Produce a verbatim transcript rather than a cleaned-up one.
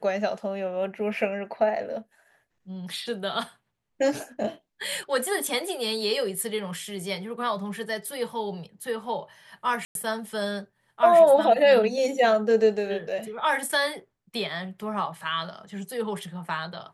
关晓彤有没有祝生日快乐。嗯，是的。我记得前几年也有一次这种事件，就是关晓彤是在最后最后二十三分，二十哦，我好像有三分印象，对对对对是就对。是二十三点多少发的，就是最后时刻发的。